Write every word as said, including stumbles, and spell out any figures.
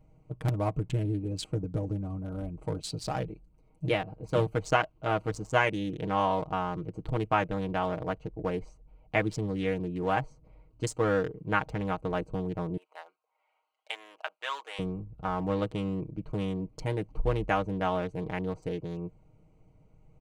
what kind of opportunity it is for the building owner and for society. Yeah, so for uh, for society in all, um, it's a twenty-five billion dollars electric waste every single year in the U S just for not turning off the lights when we don't need them. In a building, um, we're looking between ten to twenty thousand dollars in annual savings